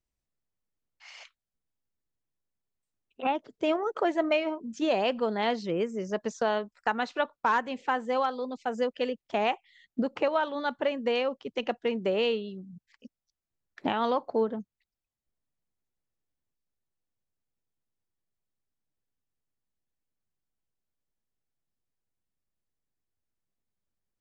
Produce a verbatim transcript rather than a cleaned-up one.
É que tem uma coisa meio de ego, né? Às vezes, a pessoa fica mais preocupada em fazer o aluno fazer o que ele quer do que o aluno aprender o que tem que aprender, e é uma loucura.